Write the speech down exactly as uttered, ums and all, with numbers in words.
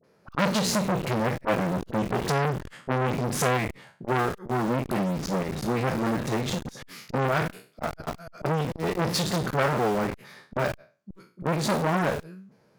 I just think we connect better with people, Tim, when we can say we're we're weak in these ways. We have limitations. You know, I, I, I mean, it, it's just incredible. Like, but we just don't want to